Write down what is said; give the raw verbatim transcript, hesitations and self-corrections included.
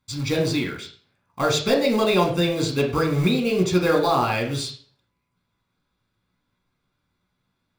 Some Gen Zers are spending money on things that bring meaning to their lives